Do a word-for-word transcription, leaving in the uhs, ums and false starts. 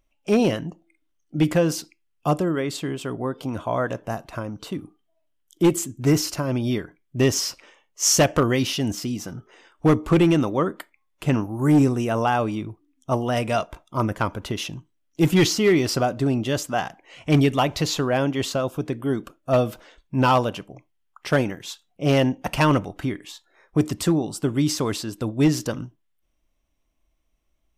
and because other racers are working hard at that time too. It's this time of year, this separation season, where putting in the work can really allow you a leg up on the competition. If you're serious about doing just that, and you'd like to surround yourself with a group of knowledgeable trainers and accountable peers, with the tools, the resources, the wisdom